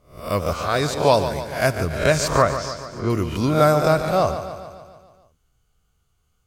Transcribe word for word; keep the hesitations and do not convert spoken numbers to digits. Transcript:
of the highest quality at the best price. Go to Blue Nile dot com.